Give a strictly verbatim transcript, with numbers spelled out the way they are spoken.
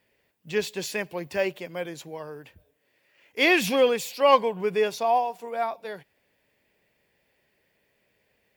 just to simply take Him at His word. Israel has struggled with this all throughout their